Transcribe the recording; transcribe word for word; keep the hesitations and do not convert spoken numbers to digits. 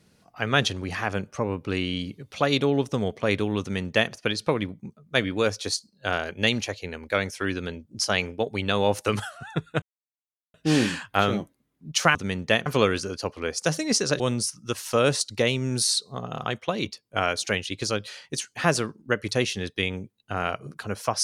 I imagine we haven't probably played all of them or played all of them in depth, but it's probably maybe worth just uh, name checking them, going through them and saying what we know of them. mm, um, sure. Travel them in depth. Traveller is at the top of the list. I think this is one's the first games uh, I played, uh, strangely, because it has a reputation as being uh, kind of fussy